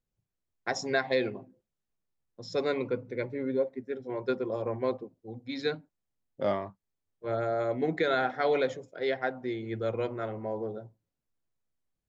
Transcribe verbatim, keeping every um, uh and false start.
حاسس إنها حلوة، خاصة إن كنت كان في فيديوهات كتير في منطقة الأهرامات والجيزة. اه. فممكن أحاول أشوف أي حد يدربنا على الموضوع ده.